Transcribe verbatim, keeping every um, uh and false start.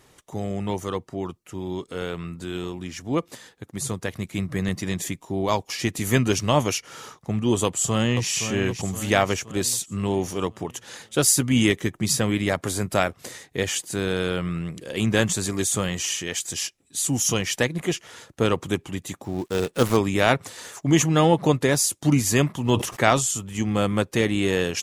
Com o novo aeroporto um, de Lisboa, a Comissão Técnica Independente identificou Alcochete e Vendas Novas como duas opções, opções como opções, viáveis opções, para esse opções, novo aeroporto. Já se sabia que a Comissão iria apresentar, esta, ainda antes das eleições, estas soluções técnicas para o poder político uh, avaliar. O mesmo não acontece, por exemplo, noutro caso de uma matéria